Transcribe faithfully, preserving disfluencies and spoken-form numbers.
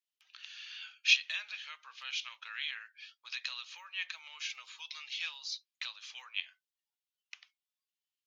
She ended her professional career with the California Commotion of Woodland Hills, California.